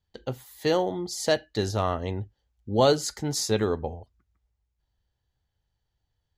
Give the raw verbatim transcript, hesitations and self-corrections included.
of film set design was considerable.